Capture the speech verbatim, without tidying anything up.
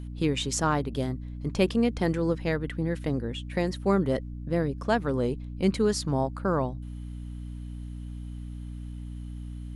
Here she sighed again, and taking a tendril of hair between her fingers, transformed it, very cleverly, into a small curl.